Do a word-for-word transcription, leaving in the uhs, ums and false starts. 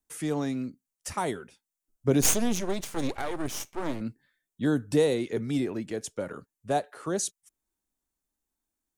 feeling tired. But as soon as you reach for the Irish Spring, your day immediately gets better. That crisp